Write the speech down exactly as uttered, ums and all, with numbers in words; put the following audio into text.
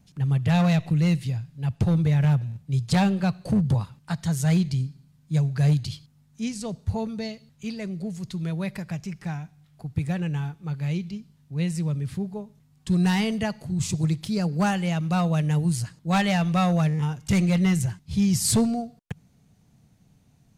na madawa ya kulevya na pombe haramu ni janga kubwa hata zaidi ya ugaidi. Hizo pombe, ile nguvu tumeweka katika kupigana na magaidi, wezi wa mifugo, tunaenda kushughulikia wale ambao wanauza, wale ambao wanatengeneza hii sumu.